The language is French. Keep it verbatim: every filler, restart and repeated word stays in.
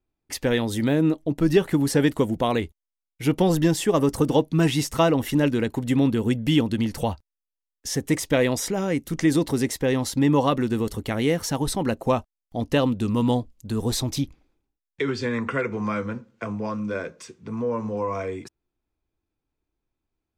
Expérience humaine, on peut dire que vous savez de quoi vous parlez. Je pense bien sûr à votre drop magistral en finale de la Coupe du Monde de rugby en deux mille trois. Cette expérience-là et toutes les autres expériences mémorables de votre carrière, ça ressemble à quoi en termes de moments, de ressenti? It was an incredible moment and one that the more and more I